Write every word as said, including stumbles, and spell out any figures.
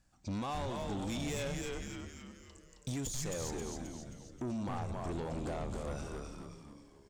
Mal doía e o céu o mar prolongava.